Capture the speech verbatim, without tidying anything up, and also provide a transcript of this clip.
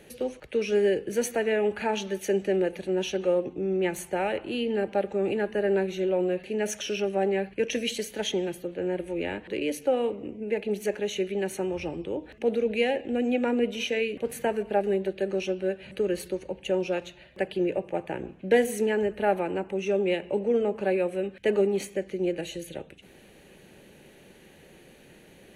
którzy zastawiają każdy centymetr naszego miasta i na parku, i na terenach zielonych, i na skrzyżowaniach. I oczywiście strasznie nas to denerwuje. Jest to w jakimś zakresie wina samorządu. Po drugie, no nie mamy dzisiaj podstawy prawnej do tego, żeby turystów obciążać takimi opłatami. Bez zmiany prawa na poziomie ogólnokrajowym tego niestety nie da się zrobić.